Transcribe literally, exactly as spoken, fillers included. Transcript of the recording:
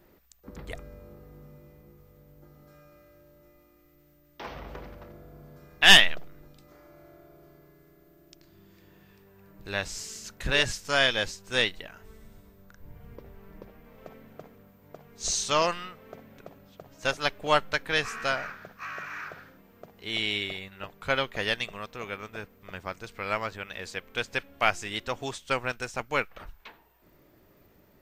Yeah. Eh. La cresta de la estrella. Son... Esta es la cuarta cresta. Y no creo que haya ningún otro lugar donde me falte explorar la mansión, excepto este pasillito justo enfrente de esta puerta.